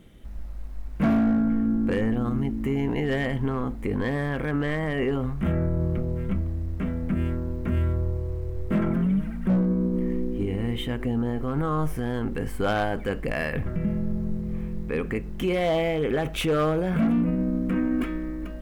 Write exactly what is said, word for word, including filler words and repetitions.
Pero mi timidez no tiene remedio. Y ella que me conoce empezó a atacar. Pero que quiere la chola,